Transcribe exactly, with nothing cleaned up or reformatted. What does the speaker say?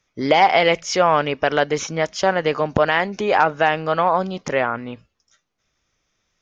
Le elezioni per la designazione dei componenti avvengono ogni tre anni.